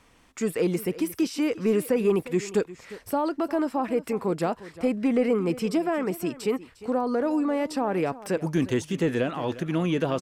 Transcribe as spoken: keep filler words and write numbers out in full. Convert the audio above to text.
üç yüz elli sekiz kişi virüse yenik düştü. Sağlık Bakanı Fahrettin Koca, tedbirlerin netice vermesi için kurallara uymaya çağrı yaptı. Bugün tespit edilen altı bin on yedi